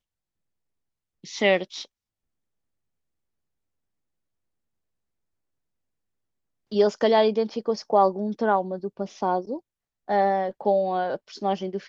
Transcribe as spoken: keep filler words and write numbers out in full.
Certo. E ele se calhar identificou-se com algum trauma do passado, ah, com a personagem do